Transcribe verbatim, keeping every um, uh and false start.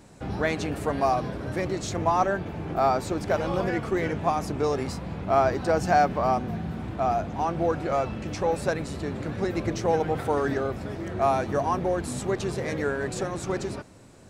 Ranging from uh, vintage to modern, uh, so it's got unlimited creative possibilities. Uh, it does have um, uh, onboard uh, control settings, to completely controllable for your, uh, your onboard switches and your external switches.